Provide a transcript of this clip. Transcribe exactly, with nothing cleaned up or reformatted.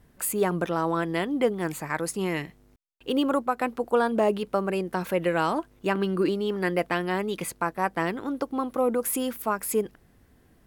aksi yang berlawanan dengan seharusnya. Ini merupakan pukulan bagi pemerintah federal yang minggu ini menandatangani kesepakatan untuk memproduksi vaksin